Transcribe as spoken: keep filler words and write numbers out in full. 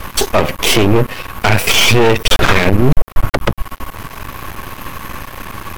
of King Athshetan.